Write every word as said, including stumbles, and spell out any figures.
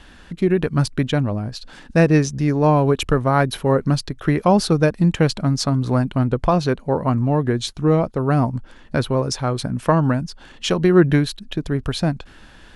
Executed, it must be generalized. That is, the law which provides for it must decree also that interest on sums lent on deposit or on mortgage throughout the realm, as well as house and farm rents, shall be reduced to three percent.